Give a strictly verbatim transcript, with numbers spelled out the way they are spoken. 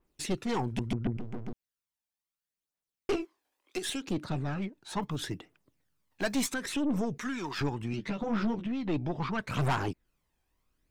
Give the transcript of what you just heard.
société en deux et ceux qui travaillent sans posséder. La distinction ne vaut plus aujourd'hui, car aujourd'hui les bourgeois travaillent.